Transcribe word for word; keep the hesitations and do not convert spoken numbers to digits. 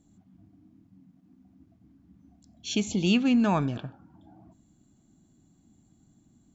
счастливый номер